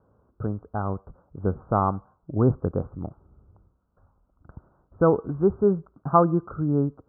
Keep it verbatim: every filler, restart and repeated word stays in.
print out the sum with the decimal. So this is how you create